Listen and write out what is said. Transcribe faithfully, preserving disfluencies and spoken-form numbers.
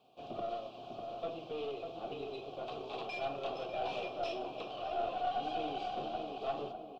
कतिपय हामीले देखेका छौँ राम्रो राम्रो कार्यक्रमहरू